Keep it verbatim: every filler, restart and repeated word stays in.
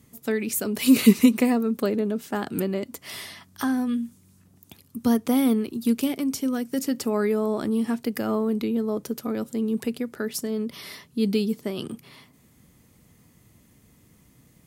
thirty something. I think I haven't played in a fat minute. Um, but then you get into like the tutorial and you have to go and do your little tutorial thing. You pick your person, you do your thing.